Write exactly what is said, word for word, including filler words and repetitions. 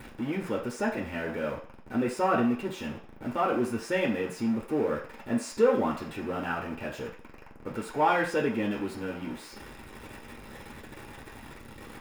the youth let the second hare go, and they saw it in the kitchen, and thought it was the same they had seen before, and still wanted to run out and catch it. But the squire said again it was no use.